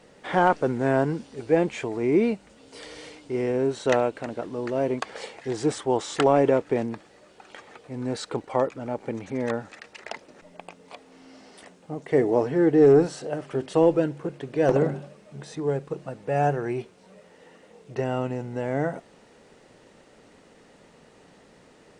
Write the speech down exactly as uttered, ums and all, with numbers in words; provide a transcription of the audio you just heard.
happen then eventually is, uh, kind of got low lighting, is this will slide up in in this compartment up in here. Okay, well here it is after it's all been put together. You can see where I put my battery down in there.